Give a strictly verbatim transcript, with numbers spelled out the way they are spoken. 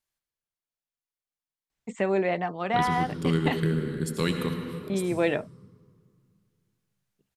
Y se vuelve a Parece un enamorar. poquito de viaje estoico. Y bueno,